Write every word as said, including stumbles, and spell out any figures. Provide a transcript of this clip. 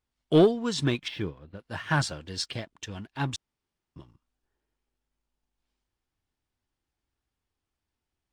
Always make sure that the hazard is kept to an absolute minimum.